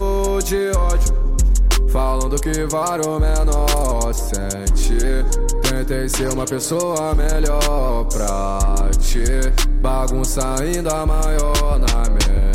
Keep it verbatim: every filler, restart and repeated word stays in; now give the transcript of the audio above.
de ódio, falando que vários menor sente. Tentei ser uma pessoa melhor pra ti, bagunça ainda maior na mente.